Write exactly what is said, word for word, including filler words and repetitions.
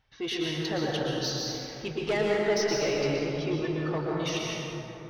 artificial intelligence, he began investigating human cognition.